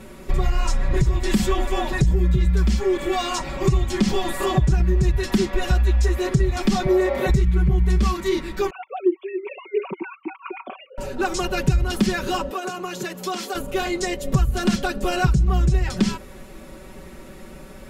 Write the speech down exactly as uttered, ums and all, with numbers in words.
Mes conditions font que les trous qui se foudroient au nom du bon sang. La mine était hyper tes ennemis, la famille est prédite, le monde est maudit comme l'armada carnassière, rappe à la machette face à Skynet. J'passe à l'attaque, balade ma mère.